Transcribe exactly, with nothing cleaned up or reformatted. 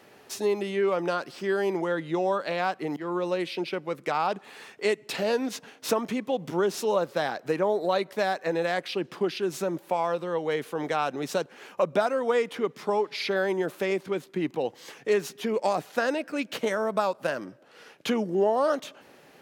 listening to you. I'm not hearing where you're at in your relationship with God. It tends, some people bristle at that. They don't like that, and it actually pushes them farther away from God. And we said a better way to approach sharing your faith with people is to authentically care about them, to want